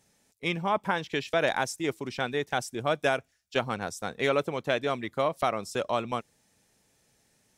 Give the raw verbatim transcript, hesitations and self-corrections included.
اینها پنج کشور اصلی فروشنده تسلیحات در جهان هستند: ایالات متحده آمریکا، فرانسه، آلمان